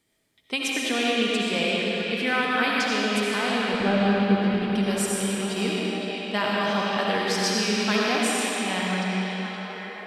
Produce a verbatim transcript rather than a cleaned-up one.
Thanks for joining me today. If you're on iTunes, I would love if you would give us a review. That will help others to find us.